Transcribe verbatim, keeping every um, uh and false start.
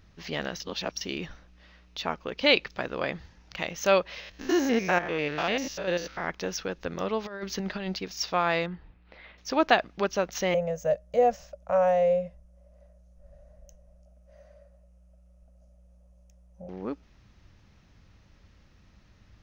Vienna Stolshapsi chocolate cake, by the way. Okay, so this is exactly nice. So it is practice with the modal verbs in Konjunktiv zwei. So what that what's that saying is that if I whoop